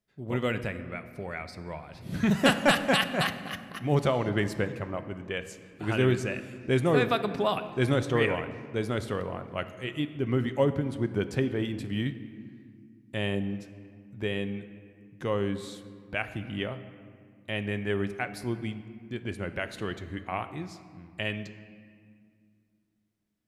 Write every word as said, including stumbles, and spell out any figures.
Well, would have only taken about four hours to ride. More time would have been spent coming up with the deaths because there is there's no, no fucking plot. There's no storyline. Really? There's no storyline. Like it, it, the movie opens with the T V interview, and then goes back a year, and then there is absolutely there's no backstory to who Art is, mm. and